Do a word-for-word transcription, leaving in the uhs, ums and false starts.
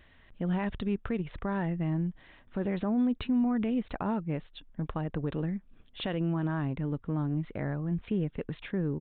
"He'll have to be pretty spry, then, for there's only two more days to August," replied the whittler, shutting one eye to look along his arrow and see if it was true.